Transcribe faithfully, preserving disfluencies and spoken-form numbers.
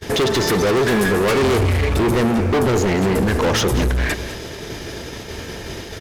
Češće su zabeleženi govorili i da u bazene na Košutnjak.